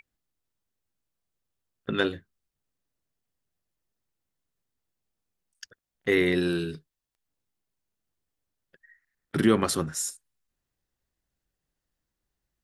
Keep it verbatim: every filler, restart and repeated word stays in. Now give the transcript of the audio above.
Ándale. El río Amazonas.